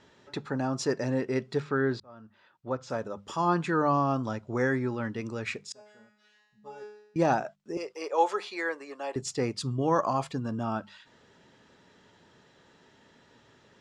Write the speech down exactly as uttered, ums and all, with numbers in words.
to pronounce it, and it, it differs on what side of the pond you're on, like where you learned English, et cetera. But yeah, it, it, over here in the United States, more often than not,